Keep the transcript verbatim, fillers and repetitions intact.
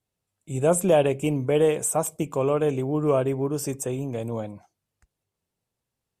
Idazlearekin bere Zazpi kolore liburuari buruz hitz egin genuen.